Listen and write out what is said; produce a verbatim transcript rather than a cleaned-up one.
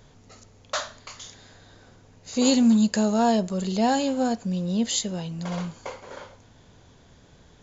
фильм николая бурляева отменивший войну